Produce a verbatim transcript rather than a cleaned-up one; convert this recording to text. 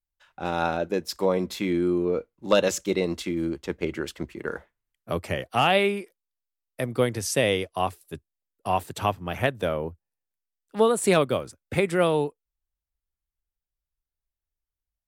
uh, that's going to let us get into to Pedro's computer. Okay. I am going to say off the off the top of my head, though, well, let's see how it goes. Pedro